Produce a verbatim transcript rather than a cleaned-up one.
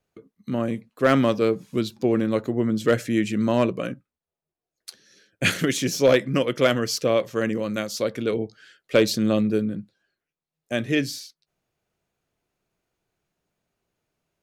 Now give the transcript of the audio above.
my grandmother was born in like a women's refuge in Marylebone, which is like not a glamorous start for anyone. That's like a little place in London, and and his